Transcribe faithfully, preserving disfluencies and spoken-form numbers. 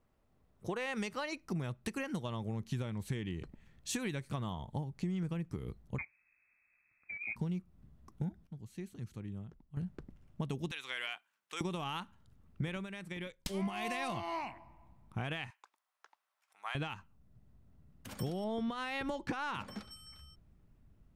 これ、メカニックもやってくれんのかなこの機材の整理。修理だけかなあ、君メカニックあれメカニック、んなんか清掃員ふたりいないあれ待って、怒ってる奴がいる。ということはメロメロのやつがいる。お前だよ帰れ。お前だ。お前もか